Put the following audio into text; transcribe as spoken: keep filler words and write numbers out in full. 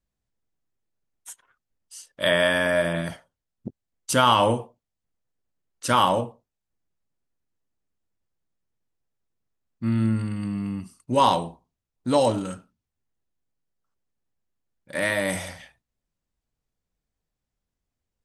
Eh, ciao, ciao. Mm, wow, LOL. Eh,